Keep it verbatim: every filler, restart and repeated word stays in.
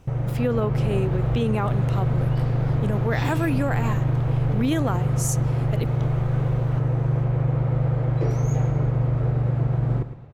Feel okay with being out in public. You know, wherever you're at, realize that if